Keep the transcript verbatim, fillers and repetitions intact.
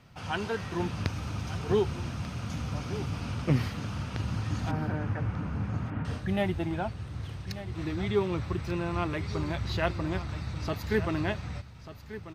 Hundred room roof. பின்னாடி தெரியுதா? பின்னாடி இந்த வீடியோ உங்களுக்கு பிடிச்சிருந்ததுன்னா லைக் பண்ணுங்க, ஷேர் பண்ணுங்க, சப்ஸ்கிரைப் பண்ணுங்க, சப்ஸ்கிரைப் பண்ணுங்க.